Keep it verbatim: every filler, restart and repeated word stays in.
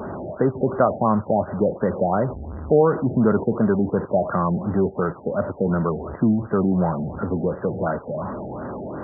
facebook.com slash getfitguy, or you can go to quick and dirty tips dot com and do a search for episode number two thirty-one of the Get Fit Guy Show.